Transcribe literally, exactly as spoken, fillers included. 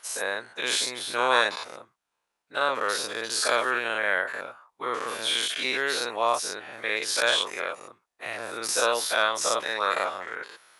Then there seems no end to them. Numbers have been discovered in America, where Professors Peters and Watson have made a specialty of them, and have themselves found something like a hundred.